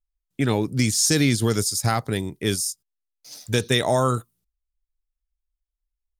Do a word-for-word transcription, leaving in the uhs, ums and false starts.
you know, these cities where this is happening is that they are